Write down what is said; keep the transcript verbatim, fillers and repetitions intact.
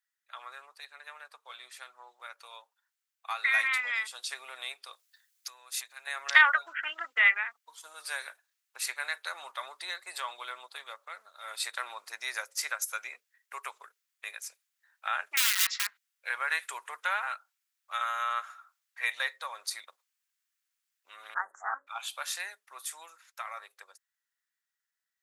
আমাদের মতো এখানে যেমন এত পলিউশন হোক বা এত লাইট পলিউশন সেগুলো নেই, তো তো সেখানে আমরা খুব সুন্দর জায়গা খুব সুন্দর জায়গা তো সেখানে একটা মোটামুটি আর কি জঙ্গলের মতোই ব্যাপার, সেটার মধ্যে দিয়ে যাচ্ছি রাস্তা দিয়ে টোটো করে, ঠিক আছে। আর এবারে টোটোটা হেডলাইটটা অন ছিল, আশপাশে প্রচুর তারা দেখতে পাচ্ছি।